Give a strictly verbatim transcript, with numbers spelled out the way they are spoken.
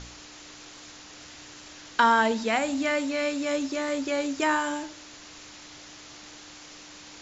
Ah, yeah, yeah, yeah, yeah, yeah, yeah, yeah.